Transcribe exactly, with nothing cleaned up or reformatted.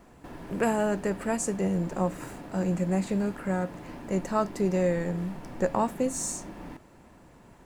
uh, the president of an international club, they talk to the the office